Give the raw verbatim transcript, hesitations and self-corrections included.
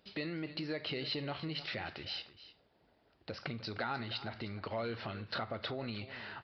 Ich bin mit dieser Kirche noch nicht fertig. Das klingt so gar nicht nach dem Groll von Trapattoni